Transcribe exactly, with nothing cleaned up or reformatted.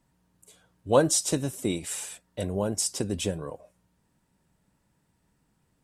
Once to the thief, and once to the general.